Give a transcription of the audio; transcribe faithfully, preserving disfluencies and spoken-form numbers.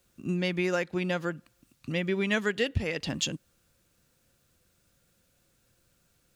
maybe like we never, maybe we never did pay attention.